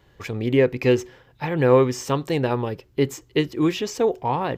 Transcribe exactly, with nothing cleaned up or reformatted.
social media because I don't know, it was something that I'm like, it's it, it was just so odd.